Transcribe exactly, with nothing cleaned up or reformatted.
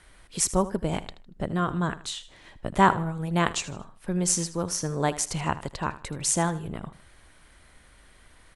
He spoke a bit, but not much, but that were only natural, for Missus Wilson likes to have the talk to hersel, you know.